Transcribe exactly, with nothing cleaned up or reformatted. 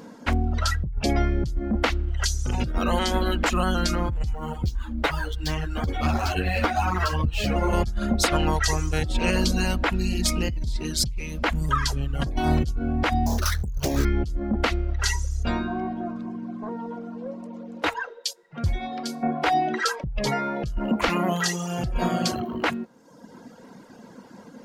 I don't wanna try no more, cause need nobody out, sure. Some come bitches that please, let's just keep moving on. Cry.